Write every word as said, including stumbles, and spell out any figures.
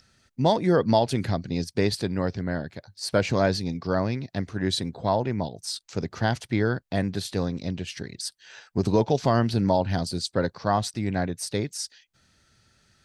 Malt Europe Malting Company is based in North America, specializing in growing and producing quality malts for the craft beer and distilling industries, with local farms and malt houses spread across the United States